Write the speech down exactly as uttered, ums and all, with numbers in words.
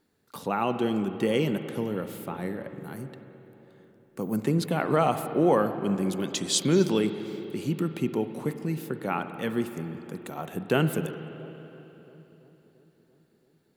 cloud during the day and a pillar of fire at night. But when things got rough, or when things went too smoothly, the Hebrew people quickly forgot everything that God had done for them.